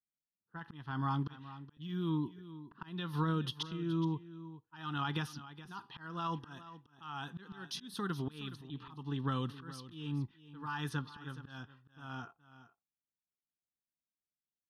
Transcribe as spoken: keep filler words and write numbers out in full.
correct me if I'm wrong, but you kind of rode two, I don't know, I guess, not parallel, but uh, there, there are two sort of waves that you probably rode. First being the rise of sort of the, the